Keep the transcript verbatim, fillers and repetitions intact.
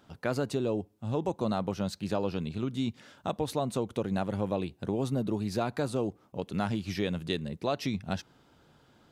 kazateľov, hlboko nábožensky založených ľudí a poslancov, ktorí navrhovali rôzne druhy zákazov od nahých žien v dennej tlači až